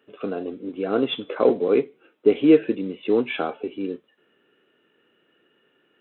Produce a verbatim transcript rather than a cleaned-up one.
von einem indianischen Cowboy, der hier für die Mission Schafe hielt.